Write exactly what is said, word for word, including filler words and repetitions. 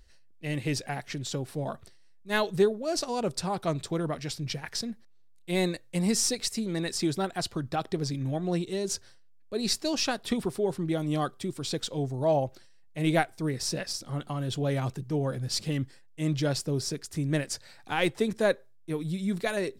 and his actions so far. Now, there was a lot of talk on Twitter about Justin Jackson, and in his sixteen minutes, he was not as productive as he normally is, but he still shot two for four from beyond the arc, two for six overall, and he got three assists on, on his way out the door in this game in just those sixteen minutes. I think that, you know, you, you've got to